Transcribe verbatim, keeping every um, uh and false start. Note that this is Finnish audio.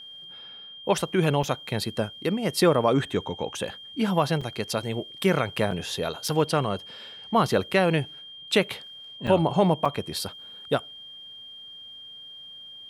Ostat yhden osakkeen sitä ja meet seuraavaan yhtiökokoukseen. Ihan vaan sen takia, että sä oot niinku kerran käynyt siellä. Sä voit sanoa, että mä oon siellä käynyt, check, homma, homma paketissa. Ja